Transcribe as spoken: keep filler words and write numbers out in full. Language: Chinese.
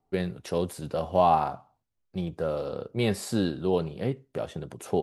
边求职的话，你的面试如果你哎表现得不错，